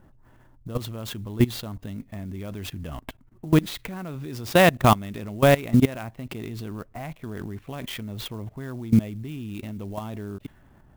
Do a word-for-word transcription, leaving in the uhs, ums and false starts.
those of us who believe something and the others who don't, which kind of is a sad comment in a way, and yet I think it is an re- accurate reflection of sort of where we may be in the wider